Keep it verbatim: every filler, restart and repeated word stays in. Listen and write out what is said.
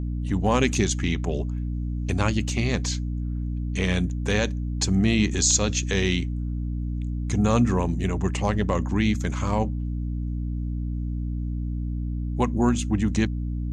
You want to kiss people, and now you can't. And that, to me, is such a conundrum. You know, we're talking about grief and how, what words would you give